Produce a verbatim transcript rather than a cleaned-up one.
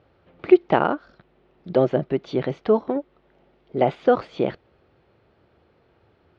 Plus tard, dans un petit restaurant, la sorcière